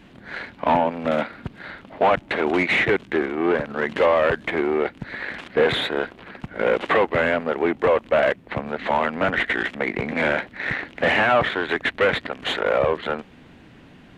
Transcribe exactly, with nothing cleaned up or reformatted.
on uh, what uh, we should do in regard to uh, this uh, uh, program that we brought back from the foreign ministers' meeting. Uh, the House has expressed themselves, and